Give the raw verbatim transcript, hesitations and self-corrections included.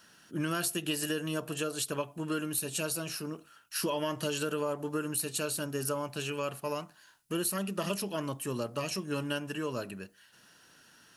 Üniversite gezilerini yapacağız. İşte bak bu bölümü seçersen şunu şu avantajları var. Bu bölümü seçersen dezavantajı var falan. Böyle sanki daha çok anlatıyorlar, daha çok yönlendiriyorlar gibi.